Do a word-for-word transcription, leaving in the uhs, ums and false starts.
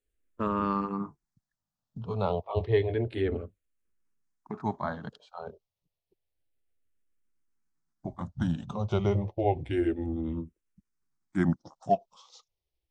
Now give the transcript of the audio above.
เอ่อดูหนังฟังเพลงเล่นเกมครับก็ทั่วไปเลยใช่ปกติก็จะเล่นพวกเกมเกมพวก